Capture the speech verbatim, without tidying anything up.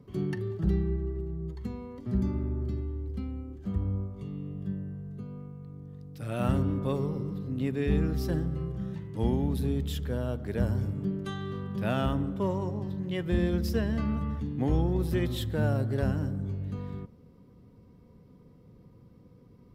Tam pod niebylcem muzyczka gra, tam pod niebylcem muzyczka gra.